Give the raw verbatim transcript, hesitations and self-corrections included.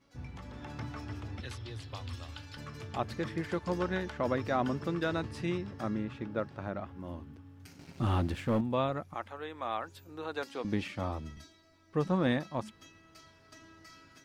SBS Bangla. আজকের শীর্ষ খবরে সবাইকে আমন্ত্রণ জানাচ্ছি। আমি শিকদার তাহের আহমদ। আজ সোমবার আঠারোই মার্চ দু হাজার চব্বিশ সাল। প্রথমে